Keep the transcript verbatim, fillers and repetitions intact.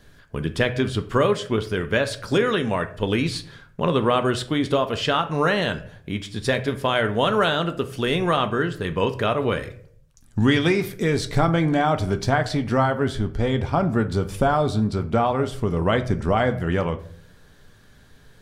When detectives approached with their vests clearly marked police, one of the robbers squeezed off a shot and ran. Each detective fired one round at the fleeing robbers. They both got away. Relief is coming now to the taxi drivers who paid hundreds of thousands of dollars for the right to drive their yellow